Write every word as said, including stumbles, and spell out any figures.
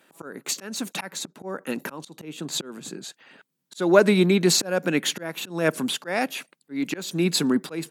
for extensive tech support and consultation services. So whether you need to set up an extraction lab from scratch or you just need some replacement